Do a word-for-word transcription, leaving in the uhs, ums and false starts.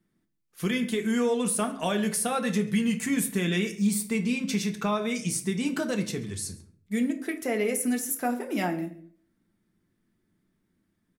Frink'e üye olursan aylık sadece bin iki yüz T L'ye istediğin çeşit kahveyi istediğin kadar içebilirsin. Günlük kırk T L'ye sınırsız kahve mi yani?